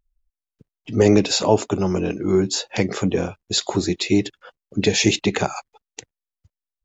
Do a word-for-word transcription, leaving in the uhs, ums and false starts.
Die Menge des aufgenommenen Öls hängt von der Viskosität und der Schichtdicke ab.